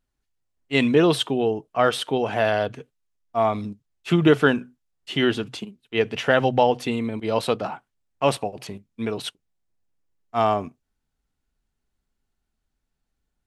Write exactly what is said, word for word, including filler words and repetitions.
in middle school, our school had um, two different tiers of teams. We had the travel ball team, and we also had the house ball team in middle school. Um,